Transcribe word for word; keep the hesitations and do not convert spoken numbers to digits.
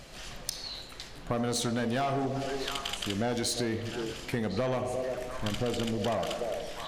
Prime Minister Netanyahu, Your Majesty, King Abdullah, and President Mubarak.